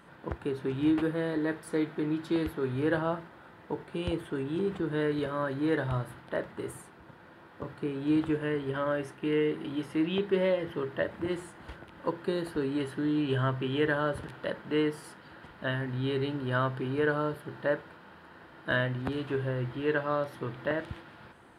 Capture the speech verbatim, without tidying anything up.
Okay so ये जो है लेफ़्ट साइड पे नीचे, सो ये रहा। ओके सो ये जो है यहाँ ये रहा, टैप दिस। ओके ये जो है यहाँ इसके ये सीढ़ी पे है, सो टैप दिस। ओके सो ये सुई यहाँ पे ये रहा, सो टैप दिस। एंड ये रिंग यहाँ पे ये रहा, सो टैप। एंड ये जो है ये रहा, सो टैप।